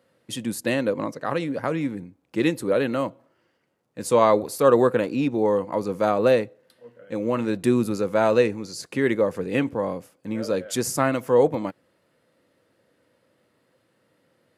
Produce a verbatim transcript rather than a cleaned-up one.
you should do stand-up. And I was like, how do you how do you even get into it? I didn't know. And so I started working at Ybor. I was a valet. Okay. And one of the dudes was a valet who was a security guard for the Improv. And he was okay. like, just sign up for open mic.